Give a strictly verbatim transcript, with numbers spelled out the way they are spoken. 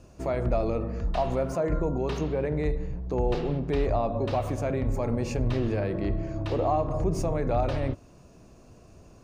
Five dollar आप website को go through करेंगे तो उन पे आपको काफ़ी सारी इन्फॉर्मेशन मिल जाएगी और आप खुद समझदार हैं।